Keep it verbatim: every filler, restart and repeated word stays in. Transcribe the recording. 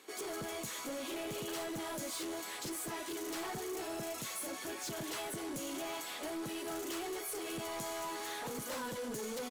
Do it, but here you know the truth, just like you never knew it. So put your hands in the air, and we gon' give it to ya. I'm falling in love.